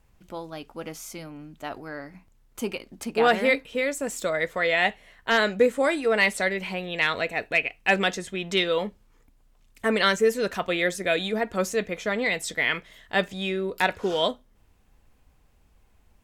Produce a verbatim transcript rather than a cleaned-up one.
people like would assume that we're to get together. Well, here here's a story for you. Um, before you and I started hanging out, like like as much as we do. I mean, honestly, this was a couple years ago. You had posted a picture on your Instagram of you at a pool.